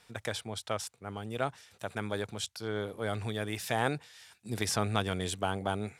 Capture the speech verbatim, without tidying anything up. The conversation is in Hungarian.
érdekes, most azt nem annyira, tehát nem vagyok most ö, olyan hunyadi fan, viszont nagyon is bánkban